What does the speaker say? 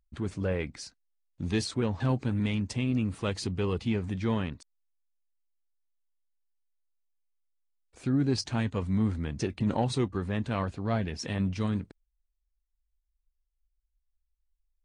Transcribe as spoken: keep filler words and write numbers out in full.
with legs. This will help in maintaining flexibility of the joint. Through this type of movement it can also prevent arthritis and joint pain.